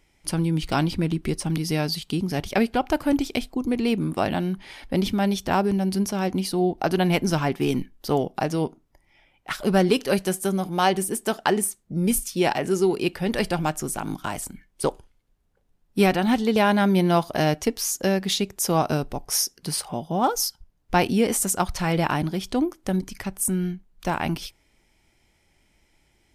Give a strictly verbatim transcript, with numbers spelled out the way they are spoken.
Jetzt haben die mich gar nicht mehr lieb, jetzt haben die sehr sich gegenseitig. Aber ich glaube, da könnte ich echt gut mit leben, weil dann, wenn ich mal nicht da bin, dann sind sie halt nicht so, also dann hätten sie halt wen. So, also, ach, überlegt euch das doch nochmal, das ist doch alles Mist hier. Also so, ihr könnt euch doch mal zusammenreißen. So. Ja, dann hat Liliana mir noch äh, Tipps äh, geschickt zur äh, Box des Horrors. Bei ihr ist das auch Teil der Einrichtung, damit die Katzen da eigentlich